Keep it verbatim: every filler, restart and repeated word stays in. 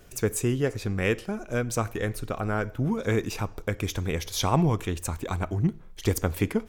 zwei zehnjährige Mädchen, ähm, sagt die eine zu der Anna, du, äh, ich habe äh, gestern mein erstes Schamhaar gekriegt, sagt die Anna, und? Steht's beim Ficken?